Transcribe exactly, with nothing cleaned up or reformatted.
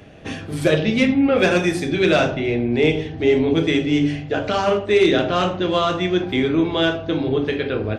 වැඩියෙන්ම වැරදි සිදු වෙලා තියෙන්නේ මේ මොහොතේදී යථාර්ථයේ යථාර්ථවාදීව තීරුම්මාත්ම මොහොතකට